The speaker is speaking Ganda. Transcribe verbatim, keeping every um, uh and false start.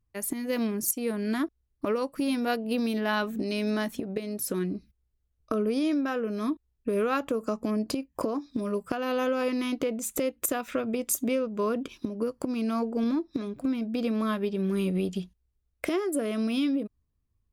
yasenze mu nsi yonna olw'okuyimba Gimme Love ne Matthew Benson. Oluyimba luno lwe lwatuuka ku ntikko mu lukalala lwa United States Afrobeats Billboard mu gw'ekkumi n'ogumu mu nkumi bbiri mu abiri mu ebiri. Kenzo ye muyimbi